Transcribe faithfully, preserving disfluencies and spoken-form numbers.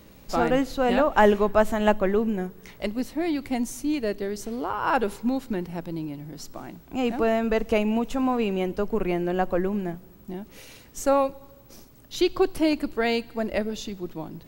Sobre el suelo, yeah? algo pasa en la columna. And with her you can see that there is a lot of movement happening in her spine. Y ahí yeah? pueden ver que hay mucho movimiento ocurriendo en la columna. Yeah? So she could take a break whenever she would want.